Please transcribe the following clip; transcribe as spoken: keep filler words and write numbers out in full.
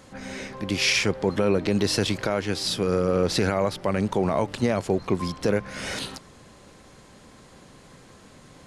Když podle legendy se říká, že si hrála s panenkou na okně a foukl vítr,